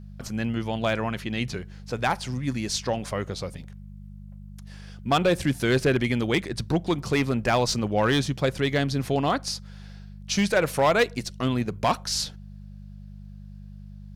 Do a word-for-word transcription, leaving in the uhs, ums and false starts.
and then move on later on if you need to. So that's really a strong focus, I think. Monday through Thursday to begin the week, it's Brooklyn, Cleveland, Dallas, and the Warriors who play three games in four nights. Tuesday to Friday, it's only the Bucks.